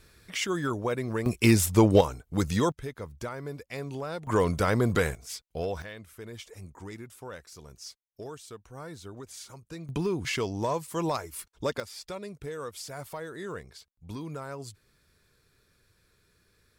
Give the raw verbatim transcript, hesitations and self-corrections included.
Make sure your wedding ring is the one with your pick of diamond and lab-grown diamond bands, all hand-finished and graded for excellence. Or surprise her with something blue she'll love for life, like a stunning pair of sapphire earrings. Blue Nile's